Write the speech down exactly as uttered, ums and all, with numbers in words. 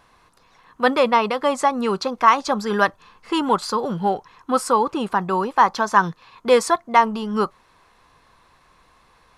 Vấn đề này đã gây ra nhiều tranh cãi trong dư luận khi một số ủng hộ, một số thì phản đối và cho rằng đề xuất đang đi ngược